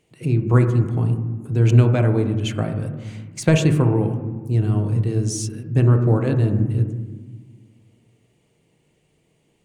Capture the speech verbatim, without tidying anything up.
a breaking point. There's no better way to describe it, especially for rural. You know, it has been reported, and it